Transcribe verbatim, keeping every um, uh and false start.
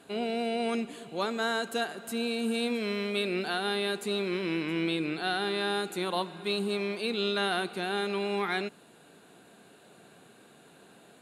وما تأتيهم من آية من آيات ربهم إلا كانوا عنها